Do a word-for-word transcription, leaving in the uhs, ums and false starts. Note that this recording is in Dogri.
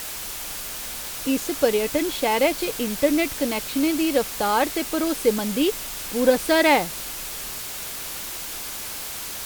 इस पर्यटन शैह्‌रै च इंटरनैट्ट कनैक्शनें दी रफ्तार ते भरोसेमंदी पुरअसर ऐ।